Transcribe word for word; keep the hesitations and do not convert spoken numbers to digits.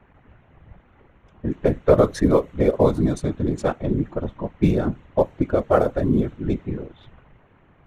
El tetraóxido de osmio se utiliza en microscopía óptica para teñir lípidos.